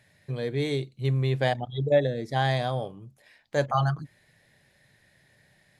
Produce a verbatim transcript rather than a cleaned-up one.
ถึงเลยพี่ฮิมมีแฟนมาเรื่อยๆเลยใช่ครับผมแต่ตอนนั้น